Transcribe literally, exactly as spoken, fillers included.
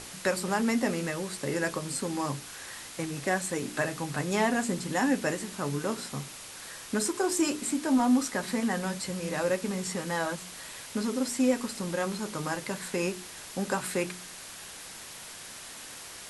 personalmente a mí me gusta, yo la consumo en mi casa y para acompañar las enchiladas me parece fabuloso. Nosotros sí, sí tomamos café en la noche, mira, ahora que mencionabas, nosotros sí acostumbramos a tomar café, un café